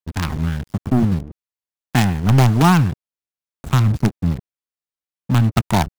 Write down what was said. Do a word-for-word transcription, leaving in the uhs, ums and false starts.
กล่าวมาสักครู่หนึ่งแต่เรามองว่าความสุขเนี่ยมันประกอบ